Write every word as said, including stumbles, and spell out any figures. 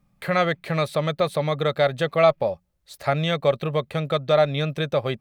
ରକ୍ଷଣାବେକ୍ଷଣ ସମେତ ସମଗ୍ର କାର୍ଯ୍ୟକଳାପ ସ୍ଥାନୀୟ କର୍ତ୍ତୃପକ୍ଷଙ୍କ ଦ୍ୱାରା ନିୟନ୍ତ୍ରିତ ହୋଇଥାଏ ।